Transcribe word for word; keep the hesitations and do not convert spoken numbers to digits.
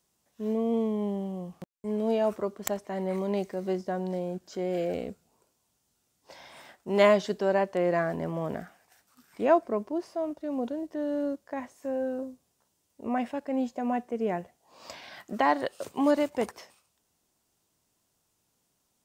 Nu, nu i-au propus asta anemonei, că vezi, Doamne, ce neajutorată era anemona. I-au propus-o, în primul rând, ca să mai facă niște materiale. Dar, mă repet,